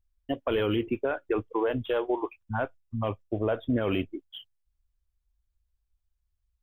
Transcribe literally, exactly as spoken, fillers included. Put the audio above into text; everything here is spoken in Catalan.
paleolítica i el trobem ja evolucionat en els poblats neolítics.